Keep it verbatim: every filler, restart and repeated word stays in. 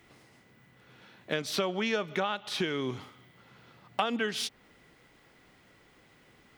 And so we have got to understand